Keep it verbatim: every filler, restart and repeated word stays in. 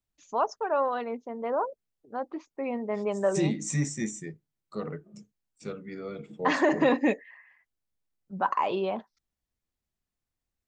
¿Fósforo o el encendedor? No te estoy entendiendo Sí, bien. sí, sí, sí, correcto. Se olvidó del fósforo. Vaya.